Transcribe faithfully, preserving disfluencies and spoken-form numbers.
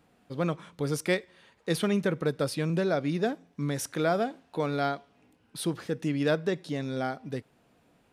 Pues bueno, pues es que es una interpretación de la vida mezclada con la subjetividad de quien la... De